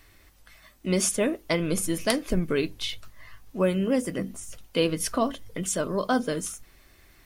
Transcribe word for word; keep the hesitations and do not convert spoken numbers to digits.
Mister and Missus Lethbridge were in residence, David Scott and several others.